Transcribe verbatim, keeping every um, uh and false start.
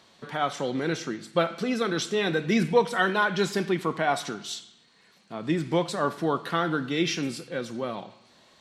pastoral ministries. But please understand that these books are not just simply for pastors. Uh, these books are for congregations as well.